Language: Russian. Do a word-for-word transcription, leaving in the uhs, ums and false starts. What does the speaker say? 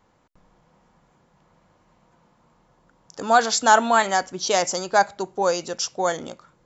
ты можешь нормально отвечать а не как тупой идет школьник